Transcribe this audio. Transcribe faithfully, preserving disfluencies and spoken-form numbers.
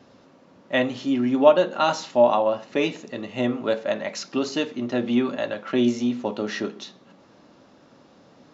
And he rewarded us for our faith in him with an exclusive interview and a crazy photo shoot.